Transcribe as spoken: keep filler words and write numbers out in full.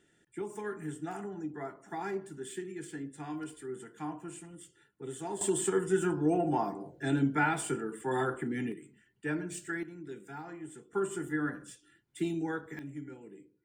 Joe Thornton has not only brought pride to the city of Saint Thomas through his accomplishments, but has also served as a role model and ambassador for our community, demonstrating the values of perseverance, teamwork, and humility.